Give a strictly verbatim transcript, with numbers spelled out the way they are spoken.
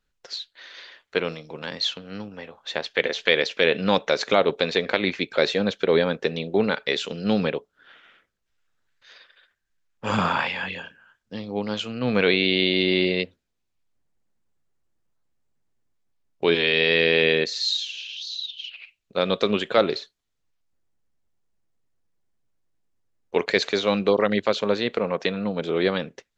Pero ninguna es un número. O sea, espera, espera, espera. Notas, claro, pensé en calificaciones, pero obviamente ninguna es un número. Ay, ay, ay. Ninguna es un número y pues las notas musicales. Porque es que son do, re, mi, fa, sol, así, pero no tienen números, obviamente.